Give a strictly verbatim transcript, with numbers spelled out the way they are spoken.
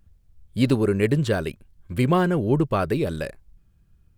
இது ஒரு நெடுஞ்சாலை, விமான ஓடுபாதை அல்ல.